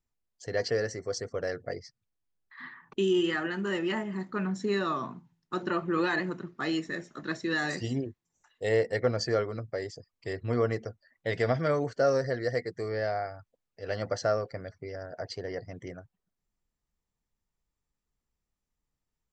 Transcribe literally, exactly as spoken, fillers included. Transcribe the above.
Sería chévere si fuese fuera del país. Y hablando de viajes, ¿has conocido otros lugares, otros países, otras ciudades? Sí, he, he conocido algunos países, que es muy bonito. El que más me ha gustado es el viaje que tuve a, el año pasado, que me fui a, a Chile y Argentina.